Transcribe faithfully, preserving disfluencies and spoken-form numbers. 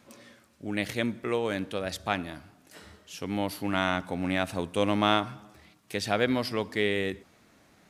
un ejemplo en toda España. Somos una comunidad autónoma que sabemos lo que